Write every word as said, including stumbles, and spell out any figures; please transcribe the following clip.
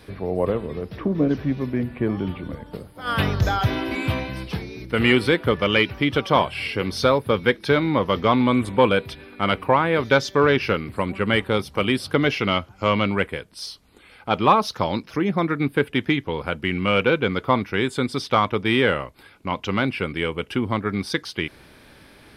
or whatever. There are too many people being killed in Jamaica. The music of the late Peter Tosh, himself a victim of a gunman's bullet, and a cry of desperation from Jamaica's Police Commissioner, Herman Ricketts. At last count, three hundred fifty people had been murdered in the country since the start of the year, not to mention the over two hundred sixty